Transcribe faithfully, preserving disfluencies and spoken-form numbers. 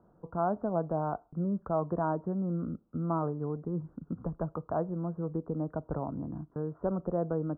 pokazala da mi kao građani, mali ljudi, da tako kažem, možemo biti neka promjena. Samo treba imati